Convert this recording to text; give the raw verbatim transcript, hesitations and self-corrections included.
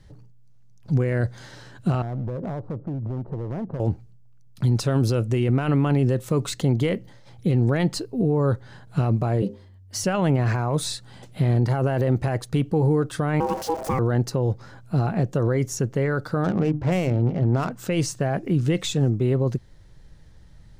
where uh, that also feeds into the rental in terms of the amount of money that folks can get in rent or uh, by selling a house, and how that impacts people who are trying to keep a rental uh, at the rates that they are currently paying and not face that eviction and be able to.